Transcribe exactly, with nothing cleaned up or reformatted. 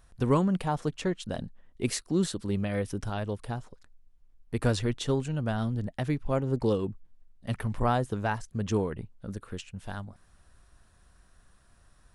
The Roman Catholic Church, then, exclusively merits the title of Catholic, because her children abound in every part of the globe and comprise the vast majority of the Christian family.